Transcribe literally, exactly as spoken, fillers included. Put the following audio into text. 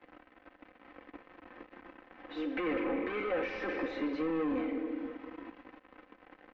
Сбер, убери ошибку соединения.